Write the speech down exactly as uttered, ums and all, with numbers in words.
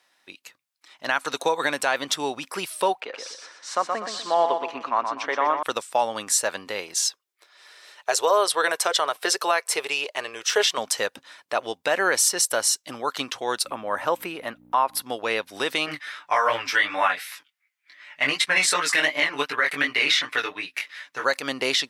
week. And after the quote, we're going to dive into a weekly focus, something small that we can concentrate on for the following seven days. As well as we're going to touch on a physical activity and a nutritional tip that will better assist us in working towards a more healthy and optimal way of living our own dream life. And each minisode is going to end with the recommendation for the week. The recommendation